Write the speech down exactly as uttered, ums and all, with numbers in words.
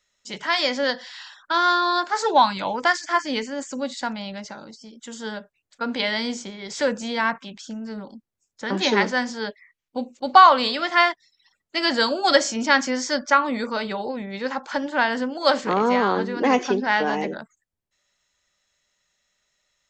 戏，它也是，啊、它是网游，但是它是也是 Switch 上面一个小游戏，就是跟别人一起射击啊、比拼这种，整啊，体还是的，算是不不暴力，因为它那个人物的形象其实是章鱼和鱿鱼，就它喷出来的是墨水这样，然啊，后就那还挺那个喷出来可爱的。的那个